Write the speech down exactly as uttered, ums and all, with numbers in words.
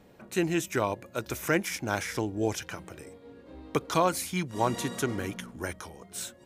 in his job at the French National Water Company because he wanted to make records.